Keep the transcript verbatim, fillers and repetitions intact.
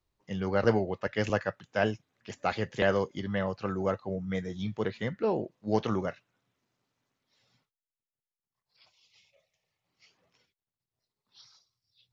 en lugar de Bogotá, que es la capital, que está ajetreado, irme a otro lugar como Medellín, por ejemplo, u otro lugar?